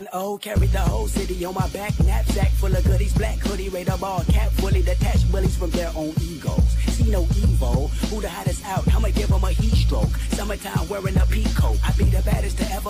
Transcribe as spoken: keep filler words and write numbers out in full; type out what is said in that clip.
Oh, carried the whole city on my back, knapsack full of goodies, black hoodie, radar ball, cap fully detached bullies from their own egos. See no evil, who the hottest out, I'ma give them a heat stroke. Summertime wearing a peacoat, I be the baddest to ever